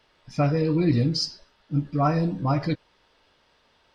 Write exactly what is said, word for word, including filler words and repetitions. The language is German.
Pharrell Williams und Bryan Michael